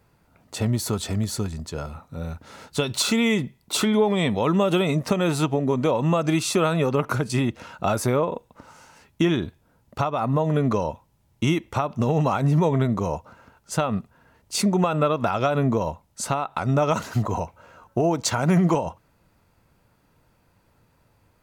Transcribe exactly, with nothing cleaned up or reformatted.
재밌어, 재밌어, 진짜. 예. 자, 칠이칠공님, 얼마 전에 인터넷에서 본 건데, 엄마들이 싫어하는 여덟 가지 아세요? 일. 밥 안 먹는 거. 이. 밥 너무 많이 먹는 거. 삼. 친구 만나러 나가는 거. 사. 안 나가는 거. 오. 자는 거.